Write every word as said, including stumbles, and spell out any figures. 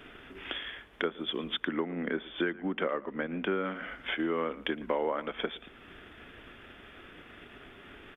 dass es uns gelungen ist, sehr gute Argumente für den Bau einer festen